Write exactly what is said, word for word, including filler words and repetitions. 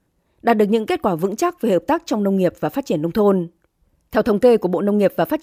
đạt được những kết quả vững chắc về hợp tác trong nông nghiệp và phát triển nông thôn. Theo thống kê của Bộ Nông nghiệp và Phát